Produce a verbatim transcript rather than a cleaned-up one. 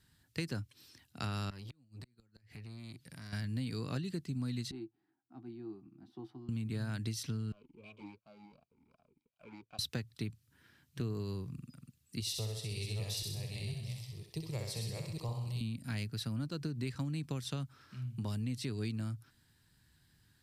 त्यही त यो हुँदै गर्दाखेरि नै हो अलिकति मैले चाहिँ अब यो सोशल मिडिया डिजिटल पर्सपेक्टिभ त्यो ईश्वर चाहिँ हेरिरहेको त्यो कुराहरू चाहिँ अलिक कम नै आएको छ हुन त त्यो देखाउनै पर्छ भन्ने चाहिँ होइन